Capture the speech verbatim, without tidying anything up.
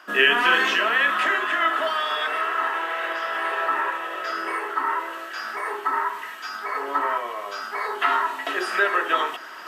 It's a giant cuckoo clock! Oh. It's never done.